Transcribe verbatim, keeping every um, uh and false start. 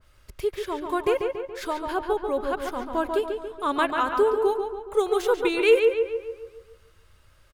আর্থিক সংকটের সম্ভাব্য প্রভাব সম্পর্কে আমার আতঙ্ক ক্রমশ বেড়েই